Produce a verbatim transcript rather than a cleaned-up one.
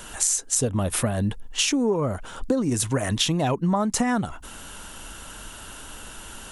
"Yes," said my friend. "Sure, Billy is ranching out in Montana."